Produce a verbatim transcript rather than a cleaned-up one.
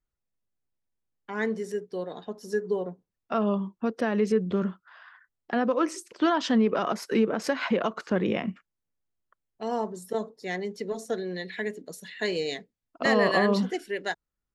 عندي زيت ذرة، احط زيت ذرة. اه حطي عليه زيت ذرة. انا بقول زيت الزيتون عشان يبقى أص... يبقى صحي اكتر يعني. اه بالظبط، يعني انت بوصل ان الحاجة تبقى صحية يعني. لا اه لا لا، مش اه هتفرق بقى.